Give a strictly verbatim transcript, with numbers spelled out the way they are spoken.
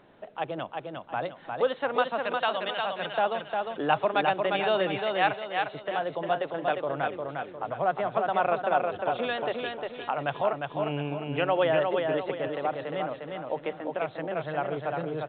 ¿A que no? ¿A que no? ¿Vale? No, ¿vale? Puede ser más Puede acertado o menos acertado, acertado la forma que han tenido de diseñar el sistema de combate frente al coronavirus. A lo mejor hacían falta más rastreadores. Posiblemente sí. A lo mejor, mejor yo no voy a decir que hay que llevarse menos o que centrarse menos en la realización de